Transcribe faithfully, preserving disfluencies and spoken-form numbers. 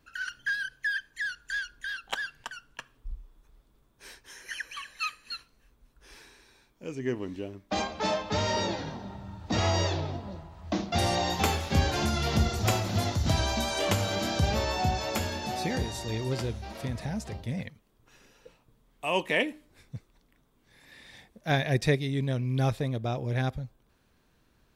That's a good one, John. Seriously, it was a fantastic game. Okay. I, I take it you know nothing about what happened?